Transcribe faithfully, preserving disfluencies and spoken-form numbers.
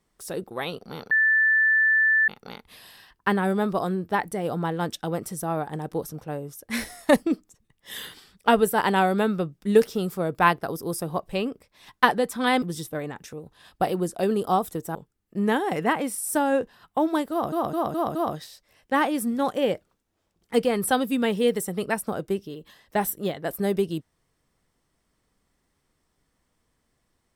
so great. And I remember on that day on my lunch, I went to Zara and I bought some clothes. I was like, and I remember looking for a bag that was also hot pink. At the time, it was just very natural. But it was only afterwards. I, no, that is so, oh my God, God, God, God, gosh, that is not it. Again, some of you may hear this and think that's not a biggie. That's, yeah, that's no biggie.